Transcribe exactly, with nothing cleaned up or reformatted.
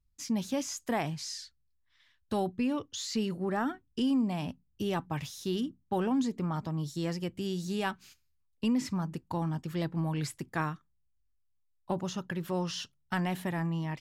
συνεχές στρες, το οποίο σίγουρα είναι η απαρχή πολλών ζητημάτων υγείας, γιατί η υγεία είναι σημαντικό να τη βλέπουμε ολιστικά, όπως ακριβώς ανέφεραν οι